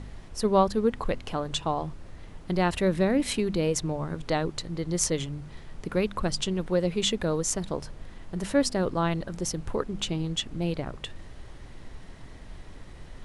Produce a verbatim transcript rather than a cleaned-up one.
Sir Walter would quit Kellynch Hall, and after a very few days more of doubt and indecision, the great question of whither he should go was settled, and the first outline of this important change made out.